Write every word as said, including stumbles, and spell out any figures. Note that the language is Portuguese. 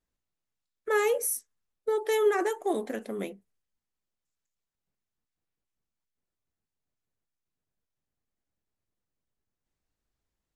Mas não tenho nada contra também.